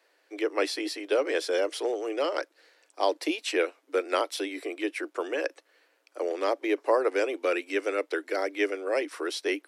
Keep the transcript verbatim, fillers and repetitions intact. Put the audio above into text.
and get my C C W? I said, absolutely not. I'll teach you, but not so you can get your permit. I will not be a part of anybody giving up their God-given right for a state